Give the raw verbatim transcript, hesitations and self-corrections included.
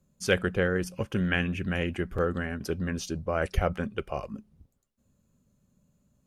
Secretaries often manage major programs administered by a cabinet department.